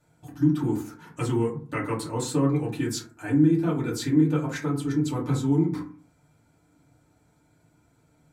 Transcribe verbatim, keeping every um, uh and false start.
Bluetooth. Also da gab es Aussagen, ob jetzt ein Meter oder zehn Meter Abstand zwischen zwei Personen.